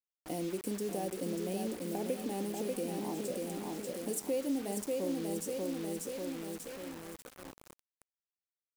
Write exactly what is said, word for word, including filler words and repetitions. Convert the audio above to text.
And we can do that in the main in Fabric Manager game object. Let's create an event called music.